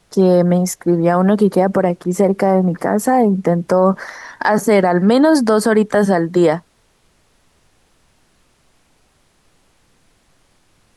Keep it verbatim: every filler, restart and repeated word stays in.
que me inscribí a uno que queda por aquí cerca de mi casa e intento hacer al menos dos horitas al día.